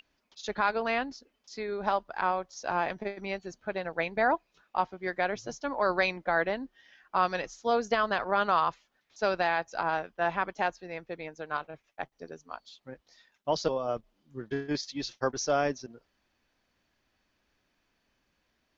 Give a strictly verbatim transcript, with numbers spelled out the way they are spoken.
Chicagoland, to help out uh, amphibians, is put in a rain barrel off of your gutter system, or a rain garden, um, and it slows down that runoff so that uh, the habitats for the amphibians are not affected as much. Right. Also, uh, reduced use of herbicides and